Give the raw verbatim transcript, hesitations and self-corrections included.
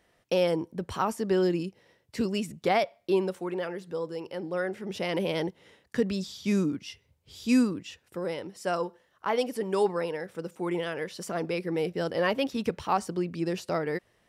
And the possibility to at least get in the 49ers building and learn from Shanahan could be huge, huge for him. So I think it's a no-brainer for the 49ers to sign Baker Mayfield, and I think he could possibly be their starter.